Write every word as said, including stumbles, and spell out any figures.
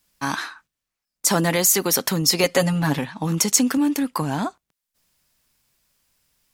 아, 전화를 쓰고서 돈 주겠다는 말을 언제쯤 그만둘 거야?